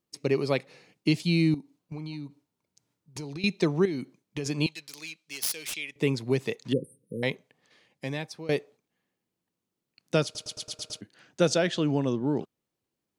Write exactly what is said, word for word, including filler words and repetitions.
but it was like, if you, when you delete the root, does it need to delete the associated things with it? Yeah. Right. And that's what, that's, that's actually one of the rules.